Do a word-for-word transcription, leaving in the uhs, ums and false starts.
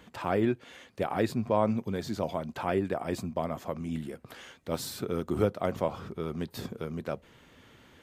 Teil der Eisenbahn und es ist auch ein Teil der Eisenbahnerfamilie. Das äh, gehört einfach äh, mit, äh, mit dabei.